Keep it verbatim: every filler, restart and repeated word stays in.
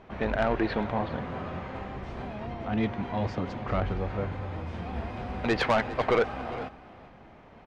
Fucking Audi's gone past me. I need all sorts of crashes off her. I need swag, I've got it.